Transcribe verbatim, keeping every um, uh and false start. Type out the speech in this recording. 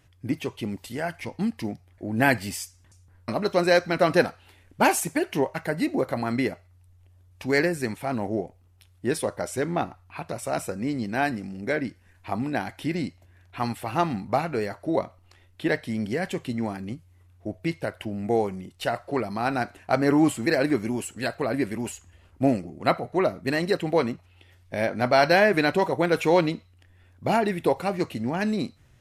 ndicho kimtiacho mtu unajisi. Kabla tuanze aya kumi na tano tena, basi Petro akajibu akamwambia, tueleze mfano huo. Yesu akasema, hata sasa ninyi nanyi mungali hamna akili? Hamfahamu bado ya kuwa kila kiingiacho kinywani hupita tumboni? Chakula maana ameruhusu vile alivyoviruhusu, vyakula alivyoviruhusu Mungu, unapokula vinaingia tumboni eh, na baadaye vinatoka kwenda chooni. Bali vitokavyo kinywani